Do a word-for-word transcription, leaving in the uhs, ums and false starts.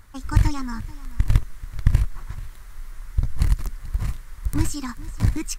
いことやも。むしろ打ち